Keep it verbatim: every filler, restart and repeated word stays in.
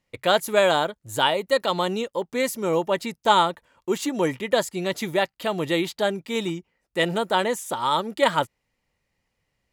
एकाच वेळार जायत्या कामांनी अपेस मेळोवपाची तांक अशी मल्टिटास्किंगाची व्याख्या म्हज्या इश्टान केली तेन्ना ताणें सामकें हांस